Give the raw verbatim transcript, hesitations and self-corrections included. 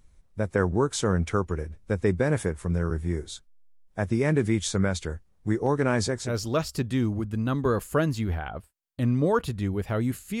That their works are interpreted, that they benefit from their reviews. At the end of each semester, we organize ex- has less to do with the number of friends you have, and more to do with how you feel